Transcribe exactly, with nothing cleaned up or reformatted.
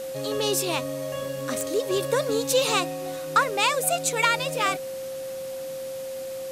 Image है। असली वीर तो नीचे है और मैं उसे छुड़ाने जा रही हूँ।